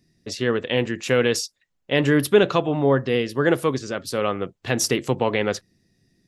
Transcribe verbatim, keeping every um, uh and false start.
is here with Andrew Chodes. Andrew, it's been a couple more days. We're going to focus this episode on the Penn State football game that's